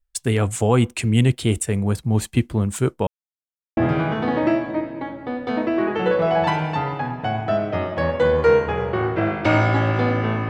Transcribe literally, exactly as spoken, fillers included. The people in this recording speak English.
They avoid communicating with most people in football.